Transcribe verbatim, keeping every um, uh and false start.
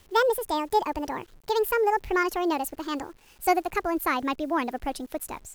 Then Missus Dale did open the door, giving some little premonitory notice with the handle, so that the couple inside might be warned of approaching footsteps.